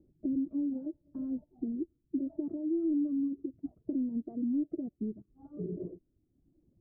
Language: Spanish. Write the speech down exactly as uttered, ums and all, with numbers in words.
En ellos, Ice-T desarrolla una música experimental muy creativa.